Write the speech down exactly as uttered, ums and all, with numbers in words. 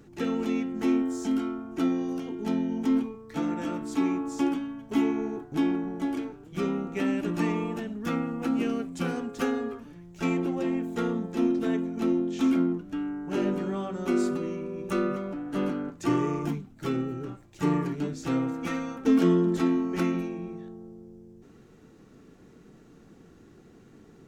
Don't eat meats. Ooh, ooh. Cut out sweets. Ooh, ooh. You'll get a pain and ruin your tum-tum. Keep away from bootleg hooch when you're on a spree. Take good care of yourself. You belong to me.